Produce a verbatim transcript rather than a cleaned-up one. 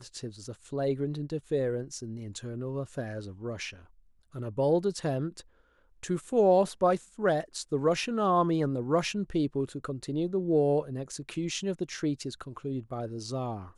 as a flagrant interference in the internal affairs of Russia, and a bold attempt to force by threats the Russian army and the Russian people to continue the war in execution of the treaties concluded by the Tsar.